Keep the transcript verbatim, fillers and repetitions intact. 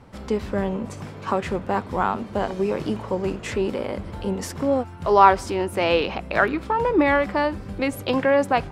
different cultural background, but we are equally treated in the school. A lot of students say, hey, are you from America, Miss Ingrid? Like,